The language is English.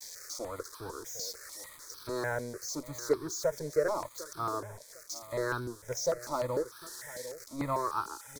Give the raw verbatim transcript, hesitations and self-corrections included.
on, of course. And so just get your stuff and get out. Um, and the subtitle, you know, I,